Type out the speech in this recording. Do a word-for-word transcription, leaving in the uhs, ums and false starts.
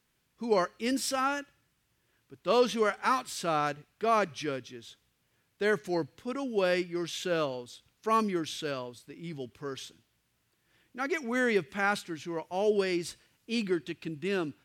who are inside, but those who are outside, God judges. Therefore, put away yourselves, from yourselves, the evil person. Now, I get weary of pastors who are always eager to condemn